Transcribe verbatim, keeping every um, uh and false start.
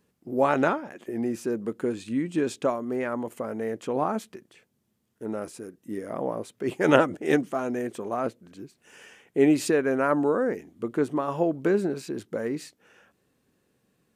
why not? And he said, because you just taught me I'm a financial hostage. And I said, yeah, well, speaking of being financial hostages. And he said, and I'm ruined because my whole business is based